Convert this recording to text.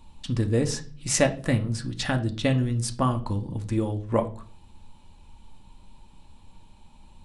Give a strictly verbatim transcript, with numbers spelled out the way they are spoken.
To this he set things which had the genuine sparkle of the old rock.